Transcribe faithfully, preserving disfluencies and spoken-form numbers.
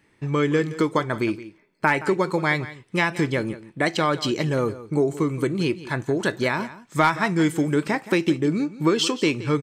mời lên cơ quan làm việc. Tại cơ quan công an, Nga thừa nhận đã cho chị L, ngụ phường Vĩnh Hiệp, thành phố Rạch Giá và hai người phụ nữ khác vay tiền đứng với số tiền hơn